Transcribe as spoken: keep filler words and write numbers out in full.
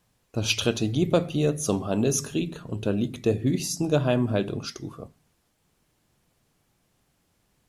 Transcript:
Das Strategiepapier zum Handelskrieg unterliegt der höchsten Geheimhaltungsstufe.